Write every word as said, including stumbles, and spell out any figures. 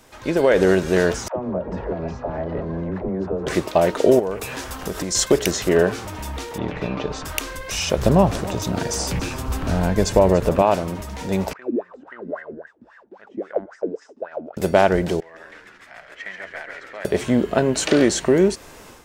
Either way, there, there are some buttons here on the side, and you can use those if you'd like, or with these switches here, you can just shut them off, which is nice. Uh, I guess while we're at the bottom, the, the battery door, change our batteries. But if you unscrew these screws,